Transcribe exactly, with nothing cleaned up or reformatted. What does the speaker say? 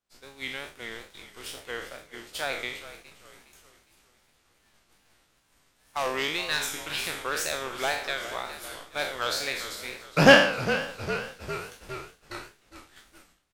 the winner player equals a player that you're trying. A really nasty player first ever blackjack. Wow. But congratulations, please.